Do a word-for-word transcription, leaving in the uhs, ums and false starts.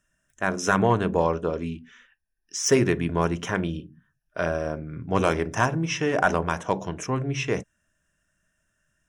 در زمان بارداری سیر بیماری کمی ملایمتر میشه، علامت ها کنترل میشه.